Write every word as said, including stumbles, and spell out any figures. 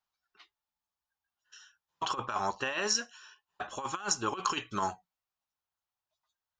Entre parenthèses, la province de recrutement.